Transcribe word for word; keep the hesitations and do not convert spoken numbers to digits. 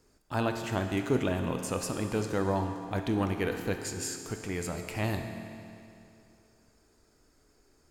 I like to try and be a good landlord, so if something does go wrong, I do want to get it fixed as quickly as I can.